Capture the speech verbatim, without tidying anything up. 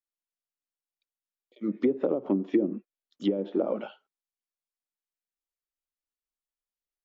Empieza la función. Ya es la hora.